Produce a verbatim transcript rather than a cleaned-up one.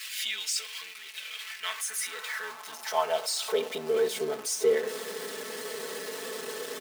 Feels so hungry, though. Not since he had heard the drawn-out scraping noise from upstairs.